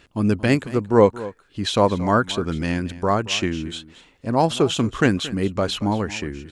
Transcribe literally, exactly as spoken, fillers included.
On the bank of the brook he saw the marks of the man's broad shoes, and also some prints made by smaller shoes.